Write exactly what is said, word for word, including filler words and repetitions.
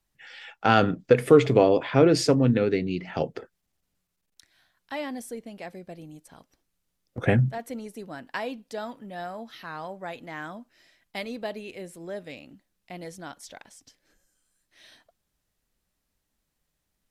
Um, but first of all, how does someone know they need help? I honestly think everybody needs help. Okay. That's an easy one. I don't know how right now anybody is living and is not stressed.